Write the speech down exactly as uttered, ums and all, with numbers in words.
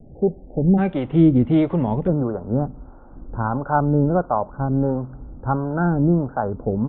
คือผมมากี่ทีกี่ทีคุณหมอก็เป็นอยู่อย่างเนี้ยถามคำนึงแล้วก็ตอบคำนึงทำหน้านิ่งใส่ผม